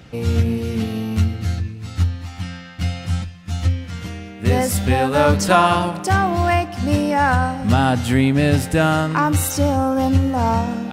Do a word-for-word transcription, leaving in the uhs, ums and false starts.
This pillow talk, don't wake me up. My dream is done, I'm still in love.